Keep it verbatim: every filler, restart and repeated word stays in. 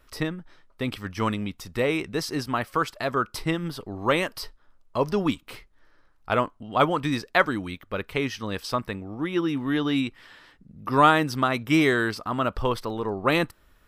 Tim, thank you for joining me today. This is my first ever Tim's Rant of the Week. I don't, I won't do these every week, but occasionally if something really, really grinds my gears, I'm going to post a little rant.